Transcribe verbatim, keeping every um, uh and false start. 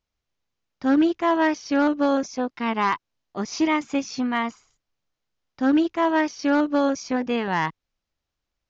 富川消防署からお知らせします。富川消防署では、